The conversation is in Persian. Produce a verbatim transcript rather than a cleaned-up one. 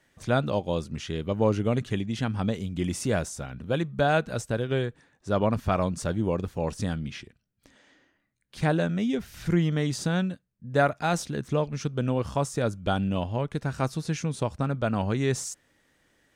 اسکاتلند آغاز میشه و واژگان کلیدیش هم همه انگلیسی هستن، ولی بعد از طریق زبان فرانسوی وارد فارسی هم میشه. کلمه فریمیسن در اصل اطلاق میشد به نوع خاصی از بناها که تخصصشون ساختن بناهای